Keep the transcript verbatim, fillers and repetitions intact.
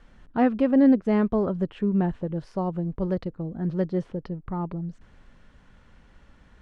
I have given an example of the true method of solving political and legislative problems.